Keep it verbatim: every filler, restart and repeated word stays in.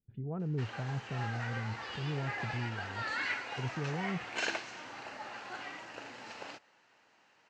If you want to move fast on an item, then you watch the blue line. But if you're along